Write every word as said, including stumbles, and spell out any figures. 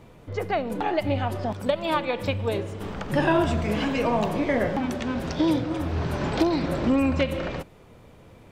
Chicken. Let me have some. Let me have your takeaways. Girls, you can have it all here. Mm-hmm. Mm-hmm. Mm-hmm.